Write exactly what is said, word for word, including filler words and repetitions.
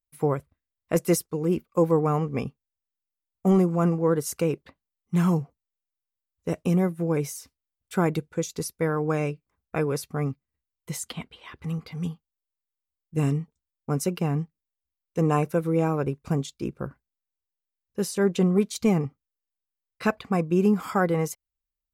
forth as disbelief overwhelmed me. Only one word escaped. No. The inner voice tried to push despair away by whispering, this can't be happening to me. Then, once again, the knife of reality plunged deeper. The surgeon reached in, cupped my beating heart in his